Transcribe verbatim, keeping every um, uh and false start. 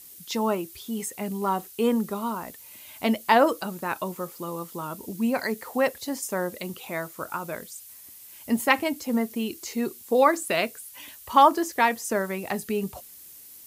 joy, peace, and love in God. And out of that overflow of love, we are equipped to serve and care for others. In Second Timothy two, four, six, Paul describes serving as being